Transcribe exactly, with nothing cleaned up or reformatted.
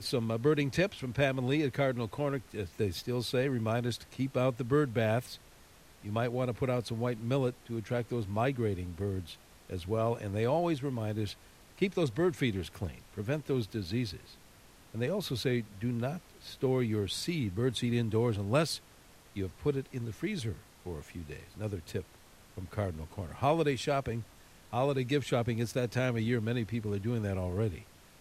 Some uh, birding tips from Pam and Lee at Cardinal Corner. They still say, remind us to keep out the bird baths. You might want to put out some white millet to attract those migrating birds as well. And they always remind us, keep those bird feeders clean, prevent those diseases. And they also say, do not store your seed, bird seed, indoors unless you have put it in the freezer for a few days. Another tip from Cardinal Corner. Holiday shopping, holiday gift shopping, it's that time of year. Many people are doing that already.